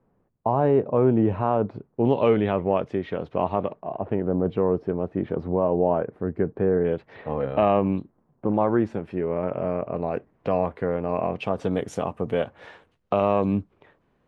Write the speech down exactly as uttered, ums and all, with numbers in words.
I only had, well, not only had white t-shirts, but I had, I think the majority of my t-shirts were white for a good period. Oh yeah. Um, but my recent few are, are, are like darker, and I'll, I'll try to mix it up a bit. Um,